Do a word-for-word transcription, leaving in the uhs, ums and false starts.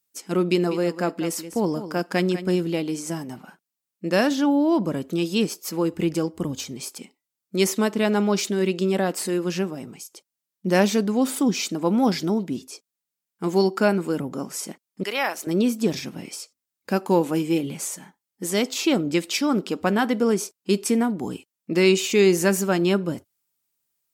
рубиновые капли с пола, как они появлялись заново. Даже у оборотня есть свой предел прочности, несмотря на мощную регенерацию и выживаемость. Даже двусущного можно убить. Вулкан выругался, грязно, не сдерживаясь. Какого Велеса? Зачем девчонке понадобилось идти на бой? Да еще из-за звания Бет.